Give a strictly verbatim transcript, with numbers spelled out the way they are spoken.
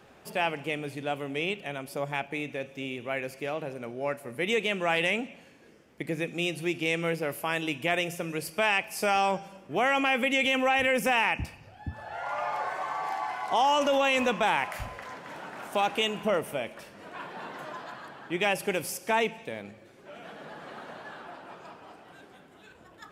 Most avid gamers you'll ever meet, and I'm so happy that the Writers Guild has an award for video game writing, because it means we gamers are finally getting some respect. So, where are my video game writers at? All the way in the back. Fucking perfect. You guys could have Skyped in.